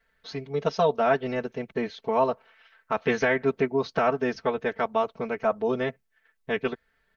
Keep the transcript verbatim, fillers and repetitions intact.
Sinto muita saudade, né, do tempo da escola. Apesar de eu ter gostado da escola ter acabado quando acabou, né? É aquilo